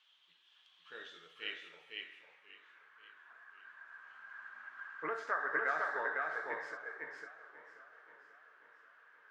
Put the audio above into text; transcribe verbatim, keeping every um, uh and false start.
Prayers of the faithful. Well, let's start with the gospel. The gospel. It's, it's,